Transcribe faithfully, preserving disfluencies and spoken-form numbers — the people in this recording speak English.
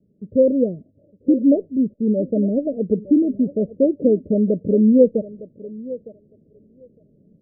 Victoria should not be seen as another opportunity for state entrepreneurs